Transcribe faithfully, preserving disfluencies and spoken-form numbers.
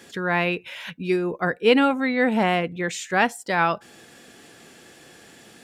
right? You are in over your head. You're stressed out.